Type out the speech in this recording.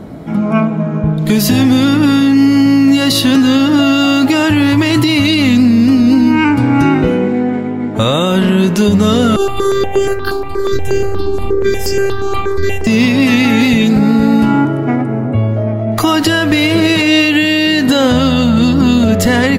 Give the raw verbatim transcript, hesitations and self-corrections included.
Gözümün yaşını görmedin, ardına bakmadın. Koca bir dağı terk